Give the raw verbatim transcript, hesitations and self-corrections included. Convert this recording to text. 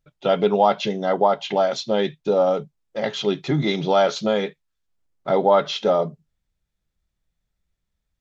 I've been watching. I watched last night. Uh, actually, two games last night. I watched uh,